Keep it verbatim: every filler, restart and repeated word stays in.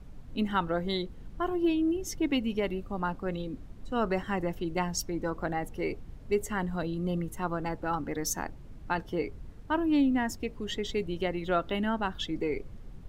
این همراهی برای این نیست که به دیگری کمک کنیم تا به هدفی دست پیدا کند که به تنهایی نمیتواند به آن برسد، بلکه برای این است که کوشش دیگری را غنا بخشیده